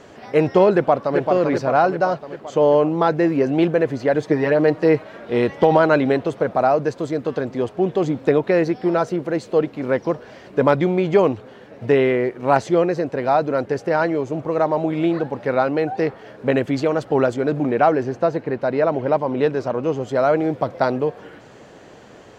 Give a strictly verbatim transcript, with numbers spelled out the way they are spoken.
En todo el departamento de Risaralda son más de diez mil beneficiarios que diariamente eh, toman alimentos preparados de estos ciento treinta y dos puntos, y tengo que decir que una cifra histórica y récord de más de un millón de raciones entregadas durante este año. Es un programa muy lindo porque realmente beneficia a unas poblaciones vulnerables. Esta Secretaría de la Mujer, la Familia y el Desarrollo Social ha venido impactando